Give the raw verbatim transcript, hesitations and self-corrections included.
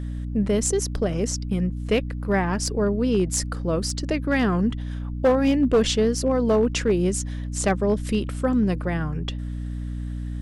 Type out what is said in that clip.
This is placed in thick grass or weeds close to the ground, or in bushes or low trees several feet from the ground.